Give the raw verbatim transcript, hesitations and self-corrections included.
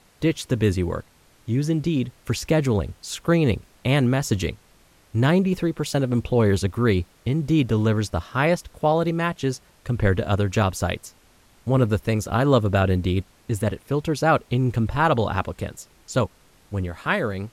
Ditch the busy work. Use Indeed for scheduling, screening, and messaging. ninety-three percent of employers agree Indeed delivers the highest quality matches compared to other job sites. One of the things I love about Indeed is that it filters out incompatible applicants. So when you're hiring,